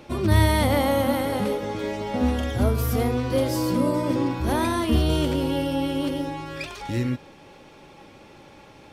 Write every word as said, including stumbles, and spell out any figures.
ausentes un país.